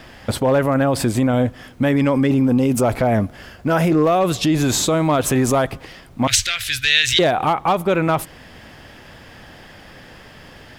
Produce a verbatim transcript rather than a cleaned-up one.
That's while everyone else is, you know, maybe not meeting the needs like I am. No, he loves Jesus so much that he's like, my stuff is theirs. Yeah, I, I've got enough.